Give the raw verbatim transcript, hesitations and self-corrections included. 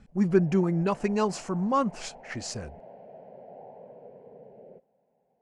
We've been doing nothing else for months, she said.